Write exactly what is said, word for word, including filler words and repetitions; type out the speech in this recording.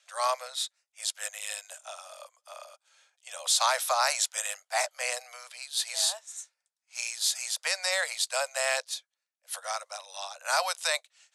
dramas. He's been in, uh, uh, you know, sci-fi. He's been in Batman movies. He's yes. he's he's been there. He's done that. Forgot about a lot. And I would think